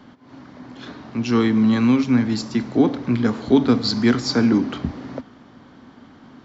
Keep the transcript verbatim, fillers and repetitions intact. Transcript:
джой мне нужно ввести код для входа в сбер салют